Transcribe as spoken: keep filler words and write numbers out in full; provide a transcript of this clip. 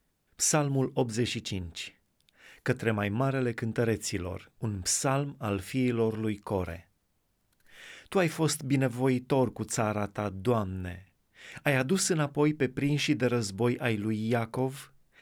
Psalmul optzeci și cinci. Către mai marele cântăreților, un psalm al fiilor lui Core. Tu ai fost binevoitor cu țara ta, Doamne, ai adus înapoi pe prinșii de război ai lui Iacov,